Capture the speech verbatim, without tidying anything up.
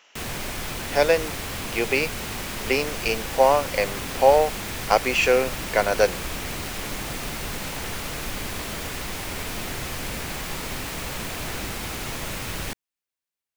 Helen Gilbey, Linn In Hua, and Paul Abisheganaden.